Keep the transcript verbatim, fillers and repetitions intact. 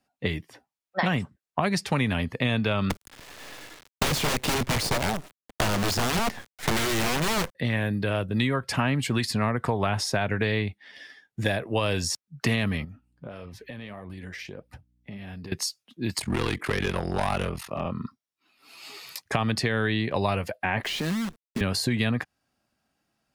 eighth. ninth. August twenty-ninth. And um, Mister Hakeem Purcell um, resigned from Indiana. And uh, the New York Times released an article last Saturday that was damning of N A R leadership. And it's it's really created a lot of um, commentary, a lot of action. You know, Sue Yannick